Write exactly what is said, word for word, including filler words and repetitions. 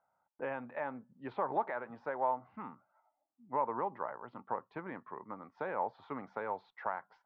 And, and you sort of look at it and you say, well, hmm, well, the real drivers in productivity improvement and sales, assuming sales tracks